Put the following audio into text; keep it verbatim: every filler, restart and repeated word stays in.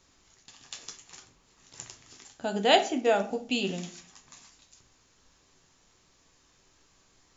когда тебя купили